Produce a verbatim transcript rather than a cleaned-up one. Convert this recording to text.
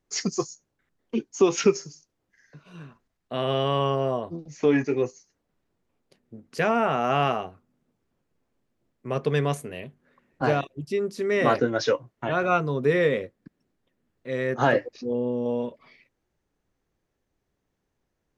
そうそうそう。そうそうそあう。そういうとこっす。ー、じゃあ、まとめますね。じゃあ、はい。いちにちめ、まとめましょう。はい。長野で、えーっと、はい。